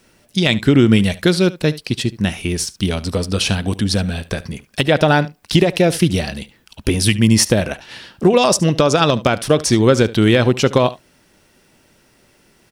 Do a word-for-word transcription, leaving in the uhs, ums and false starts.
Ilyen körülmények között egy kicsit nehéz piacgazdaságot üzemeltetni. Egyáltalán kire kell figyelni? A pénzügyminiszterre? Róla azt mondta az állampárt frakció vezetője, hogy csak a